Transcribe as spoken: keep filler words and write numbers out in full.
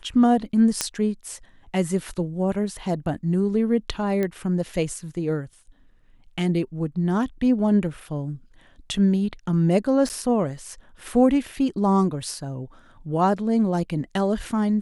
much mud in the streets, as if the waters had but newly retired from the face of the earth, and it would not be wonderful to meet a megalosaurus forty feet long or so, waddling like an elephine